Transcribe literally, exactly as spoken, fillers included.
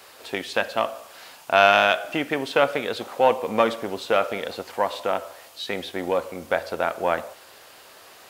two setup. Uh, a few people surfing it as a quad, but most people surfing it as a thruster. Seems to be working better that way.